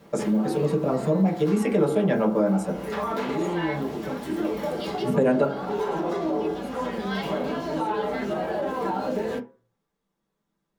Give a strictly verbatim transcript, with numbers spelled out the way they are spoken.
sino que eso no se transforma. ¿Quién dice que los sueños no pueden hacer? Pero entonces...